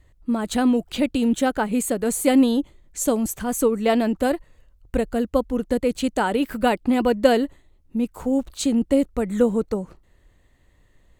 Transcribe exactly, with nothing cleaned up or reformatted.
माझ्या मुख्य टीमच्या काही सदस्यांनी संस्था सोडल्यानंतर प्रकल्प पूर्ततेची तारीख गाठण्याबद्दल मी खूप चिंतेत पडलो होतो.